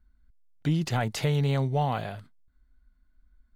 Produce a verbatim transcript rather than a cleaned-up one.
B titanium wire.